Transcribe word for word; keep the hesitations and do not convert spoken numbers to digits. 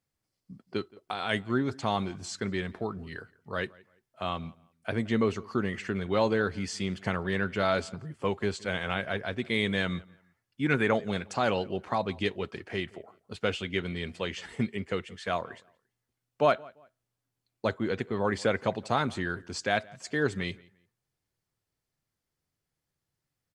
the, I agree with Tom that this is going to be an important year, right? Um, I think Jimbo's recruiting extremely well there. He seems kind of re-energized and refocused. And I, I think A and M, even if they don't win a title, will probably get what they paid for, especially given the inflation in, in coaching salaries. But like we, I think we've already said a couple times here, the stat that scares me,